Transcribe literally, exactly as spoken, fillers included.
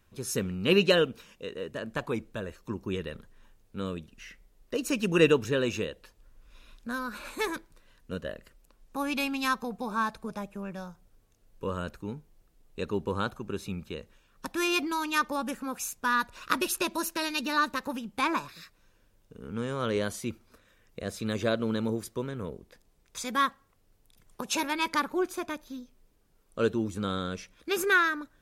Tě jsem neviděl, takový pelech kluku jeden. No vidíš, teď se ti bude dobře ležet. No, no tak. Povídej mi nějakou pohádku, taťuldo. Pohádku? Jakou pohádku, prosím tě? A to je jedno, nějakou, abych mohl spát, abych z té postele nedělal takový pelech. No jo, ale já si, já si na žádnou nemohu vzpomenout. Třeba o červené karkulce, tatí. Ale to už znáš. Neznám.